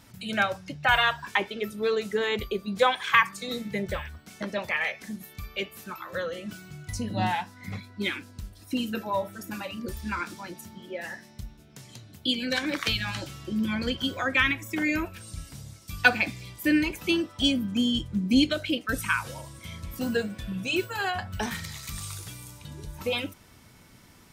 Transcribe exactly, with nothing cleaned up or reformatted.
you know, pick that up. I think it's really good. If you don't have to, then don't. Then don't get it, because it's not really too, uh, you know, feasible for somebody who's not going to be uh, eating them if they don't normally eat organic cereal. Okay, so the next thing is the Viva paper towel. So the Viva uh, Vintage